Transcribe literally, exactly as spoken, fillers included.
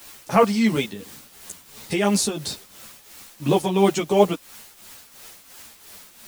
How do you read it? He answered, love the Lord your God with